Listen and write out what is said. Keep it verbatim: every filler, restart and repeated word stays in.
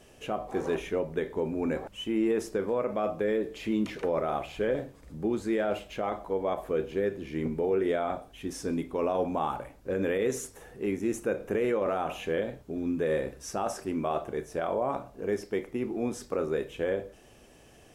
șaptezeci și opt de comune și este vorba de cinci orașe: Buziaș, Ceacova, Făget, Jimbolia și Sân Nicolau Mare. În rest, există trei orașe unde s-a schimbat rețeaua, respectiv unsprezece